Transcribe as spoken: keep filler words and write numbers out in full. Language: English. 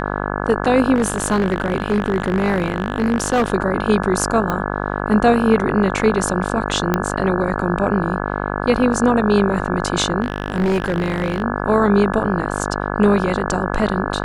that though he was the son of a great Hebrew grammarian, and himself a great Hebrew scholar, and though he had written a treatise on fluxions and a work on botany, yet he was not a mere mathematician, a mere grammarian, or a mere botanist, nor yet a dull pedant.